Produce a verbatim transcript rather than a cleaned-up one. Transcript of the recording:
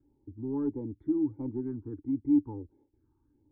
more than two hundred fifty people.